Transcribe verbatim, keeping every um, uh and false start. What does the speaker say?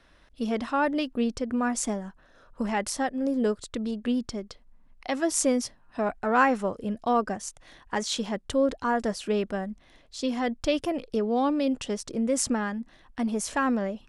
He had hardly greeted Marcella, who had certainly looked to be greeted. Ever since her arrival in August, as she had told Aldous Raeburn, she had taken a warm interest in this man and his family.